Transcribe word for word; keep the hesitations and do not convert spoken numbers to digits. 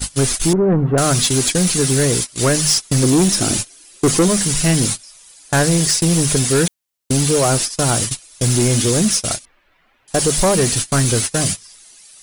With Peter and John she returned to the grave, whence, in the meantime, her former companions, having seen and conversed with the angel outside and the angel inside, had departed to find their friends.